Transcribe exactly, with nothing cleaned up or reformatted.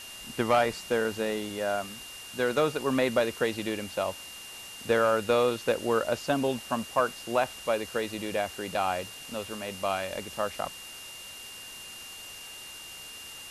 device, there's a um, there are those that were made by the crazy dude himself. There are those that were assembled from parts left by the crazy dude after he died. And those were made by a guitar shop.